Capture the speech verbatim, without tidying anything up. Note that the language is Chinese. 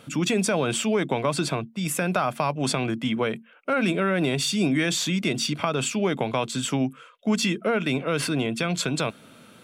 逐渐站稳数位广告市场第三大发布商的地位。二零二二年吸引约 百分之十一点七 的数位广告支出，估计二零二四年将成长